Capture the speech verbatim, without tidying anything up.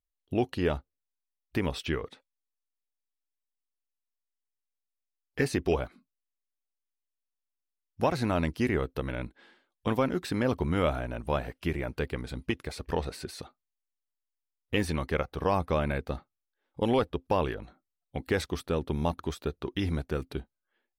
Lukija Timo Stewart. Esipuhe. Varsinainen kirjoittaminen on vain yksi melko myöhäinen vaihe kirjan tekemisen pitkässä prosessissa. Ensin on kerätty raaka-aineita, on luettu paljon, on keskusteltu, matkustettu, ihmetelty,